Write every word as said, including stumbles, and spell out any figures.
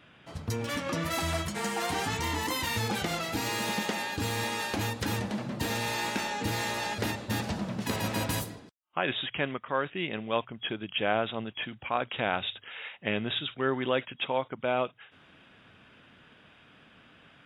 Hi, this is Ken McCarthy, and welcome to the Jazz on the Tube podcast. And this is where we like to talk about